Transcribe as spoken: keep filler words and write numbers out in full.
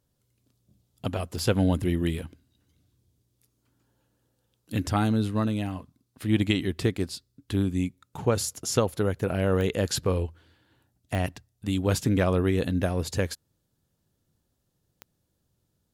about the seven one three R I A. And time is running out for you to get your tickets to the Quest Self-Directed I R A Expo at the Westin Galleria in Dallas, Texas.